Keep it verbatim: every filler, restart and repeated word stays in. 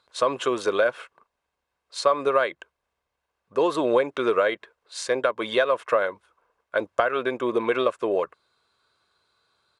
Some chose the left, some the right. Those who went to the right sent up a yell of triumph and paddled into the middle of the ward.